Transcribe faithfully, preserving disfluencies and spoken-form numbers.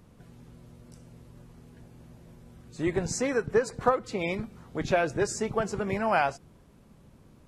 So you can see that this protein, which has this sequence of amino acids,